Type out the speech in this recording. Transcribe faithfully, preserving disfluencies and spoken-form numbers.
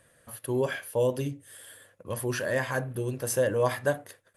مفتوح فاضي، ما فيهوش اي حد وانت سايق لوحدك.